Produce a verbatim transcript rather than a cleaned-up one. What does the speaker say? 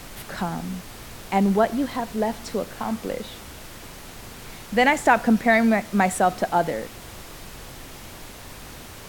come and what you have left to accomplish. Then I stopped comparing my, myself to others.